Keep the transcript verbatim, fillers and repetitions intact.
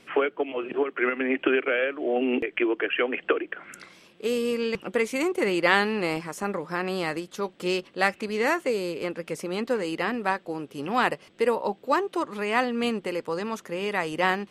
fue, como dijo el primer ministro de Israel, una equivocación histórica. El presidente de Irán, Hassan Rouhani, ha dicho que la actividad de enriquecimiento de Irán va a continuar, pero ¿cuánto realmente le podemos creer a Irán